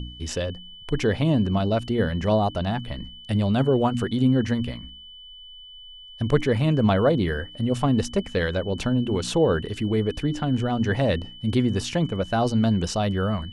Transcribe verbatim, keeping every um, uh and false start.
he said. "Put your hand in my left ear and draw out the napkin, and you'll never want for eating or drinking. And put your hand in my right ear, and you'll find a stick there that will turn into a sword if you wave it three times round your head and give you the strength of a thousand men beside your own."